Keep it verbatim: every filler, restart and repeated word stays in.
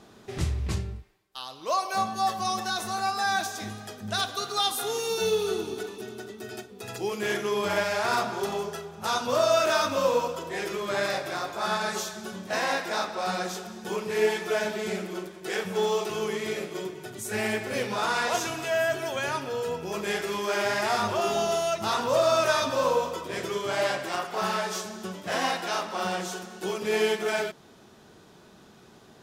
Alô, meu povão da Zona Leste, tá tudo azul. O negro é amor, amor, amor. Negro é capaz, é capaz. O negro é lindo, evoluindo sempre mais. Olha, o negro é amor, o negro é amor, amor, amor. Negro é capaz, é capaz. O negro é